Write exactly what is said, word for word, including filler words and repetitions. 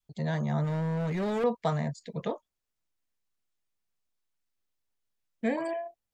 って何あのーヨーロッパのやつってこと？えー、